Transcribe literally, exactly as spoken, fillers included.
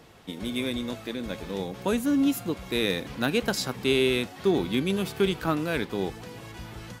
右上に載ってるんだけど、ポイズンミストって投げた射程と弓の飛距離考えると